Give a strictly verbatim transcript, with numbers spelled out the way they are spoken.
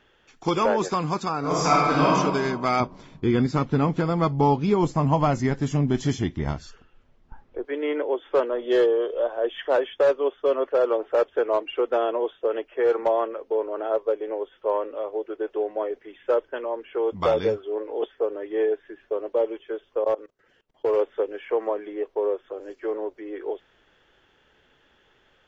کدام استان‌ها تا الان ثبت نام شده و یعنی ثبت نام کردن و باقی استان‌ها وضعیتشون به چه شکلی هست؟ ببینین استان‌های هشت هشت از استان‌ها تا الان ثبت نام شدن. استان کرمان به عنوان اولین استان حدود دو ماه پیش ثبت نام شد. بله. بعد از اون استان‌های سیستان و بلوچستان، خراسان شمالی، خراسان جنوبی،